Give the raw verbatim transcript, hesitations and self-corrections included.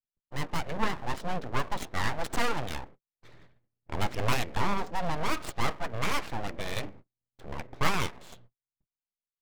Bapak Iwan listening to what the scribe was telling you. And if you want to go, then the next step would naturally be to like plants.